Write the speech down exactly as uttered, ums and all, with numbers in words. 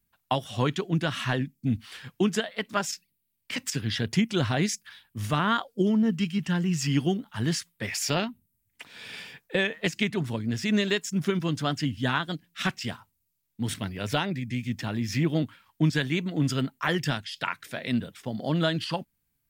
auch heute unterhalten. Unser etwas ketzerischer Titel heißt: War ohne Digitalisierung alles besser? Äh, es geht um Folgendes. In den letzten fünfundzwanzig Jahren hat ja, muss man ja sagen, die Digitalisierung unser Leben, unseren Alltag stark verändert. Vom Online-Shop